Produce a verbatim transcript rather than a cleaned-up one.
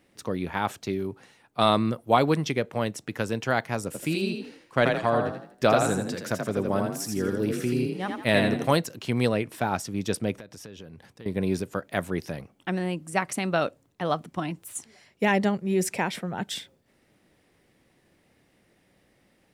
score, you have to. Um, why wouldn't you get points? Because Interac has a fee, credit card doesn't, except for the once yearly fee. Yep. And the points accumulate fast if you just make that decision that you're going to use it for everything. I'm in the exact same boat. I love the points. Yeah, I don't use cash for much.